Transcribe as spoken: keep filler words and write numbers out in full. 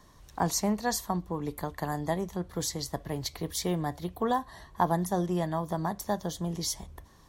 Els centres fan públic el calendari del procés de preinscripció i matrícula abans del dia nou de maig de dos mil disset.